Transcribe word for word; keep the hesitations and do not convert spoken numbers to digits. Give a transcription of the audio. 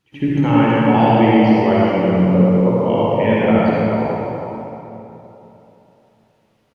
Two-time All-Big selection of football and basketball.